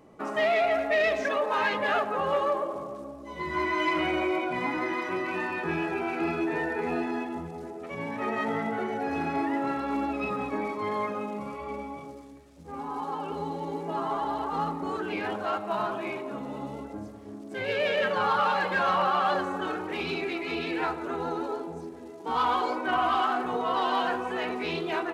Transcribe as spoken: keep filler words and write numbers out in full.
Volta